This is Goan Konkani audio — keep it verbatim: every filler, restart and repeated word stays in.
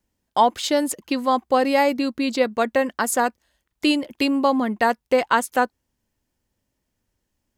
ऑप्शन्स किंवा पर्याय दिवपी जे बटन आसात तीन टिंब म्हणटात ते आसतात